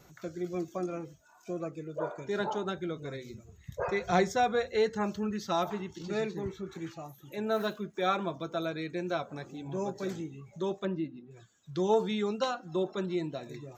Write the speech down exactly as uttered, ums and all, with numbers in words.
तकरीबन पंद्रह चौदह किलो दूध तेरह चौदह किलो करेगी। तो भाई साहब ये थन थुन दी साफ है जी? बिल्कुल सुथरी साफ। इन्हां दा कोई प्यार मुहब्बत वाला रेट इंदा अपना की? दो पंजी जी। दो पंजी जी। दो भी होंदा, दो पंजी इंदा जी।